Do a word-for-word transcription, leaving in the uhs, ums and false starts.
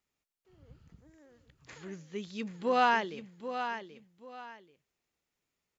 Вы заебали, бали, бали.